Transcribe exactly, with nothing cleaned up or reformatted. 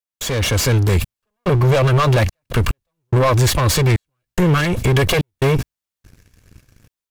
C H S L D. Le gouvernement de la C A Q peut vouloir dispenser des soins humains et de qualité